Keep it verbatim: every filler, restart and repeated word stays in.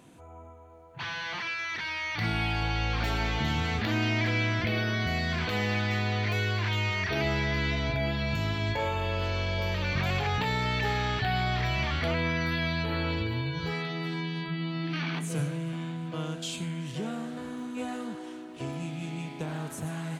怎么去拥有一道菜，